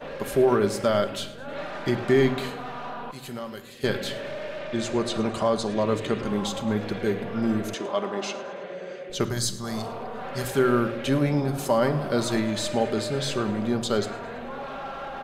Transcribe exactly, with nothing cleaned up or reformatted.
before is that a big economic hit is what's going to cause a lot of companies to make the big move to automation. So basically, if they're doing fine as a small business or a medium-sized